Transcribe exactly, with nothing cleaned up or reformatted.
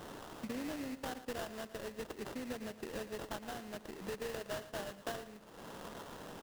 ދީނަށް އިންކާރުކުރާ ނަތް އެއްވެސް އިސީލެއް ނަތި އެއްވެސް ހަމައަށް ނަތި ދެބޭރަ ބައިސާ އައްދާއިން